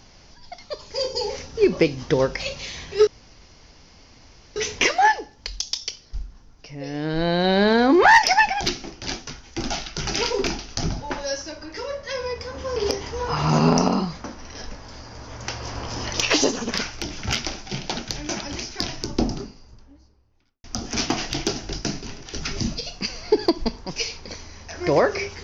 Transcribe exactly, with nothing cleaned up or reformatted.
You big dork. Come on. Come on, come on, come on. Oh, that's not good. Come on, come on, come on. Come on. I'm, I'm just trying to help you. Dork?